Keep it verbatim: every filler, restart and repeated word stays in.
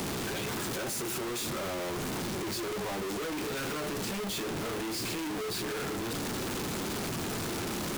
That's the force uh, exerted by the weight, and I've got the tension of these cables here.